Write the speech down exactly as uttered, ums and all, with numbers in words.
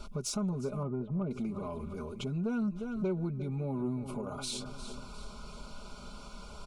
but some of the others might leave our village, and then there would be more room for us.